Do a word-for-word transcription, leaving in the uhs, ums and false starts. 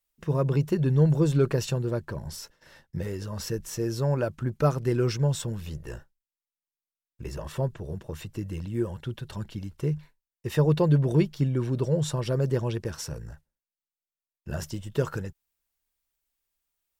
pour abriter de nombreuses locations de vacances, mais en cette saison, la plupart des logements sont vides. Les enfants pourront profiter des lieux en toute tranquillité et faire autant de bruit qu'ils le voudront sans jamais déranger personne. L'instituteur connaît